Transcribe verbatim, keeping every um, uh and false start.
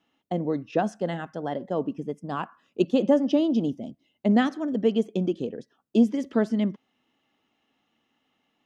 And we're just going to have to let it go because it's not, it, can't, it doesn't change anything. And that's one of the biggest indicators. Is this person in